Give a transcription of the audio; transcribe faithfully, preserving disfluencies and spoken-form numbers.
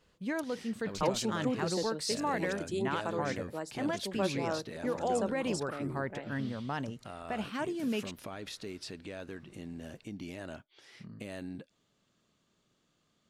You're looking for tips on how to work smarter, not harder. And let's be real, you're already working hard to earn your money. But how do you make... From five states had gathered in uh, Indiana, mm. and